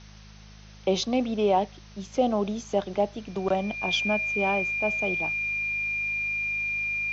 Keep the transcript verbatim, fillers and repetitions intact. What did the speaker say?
Esnebideak izen hori zergatik duen asmatzea ez da zaila.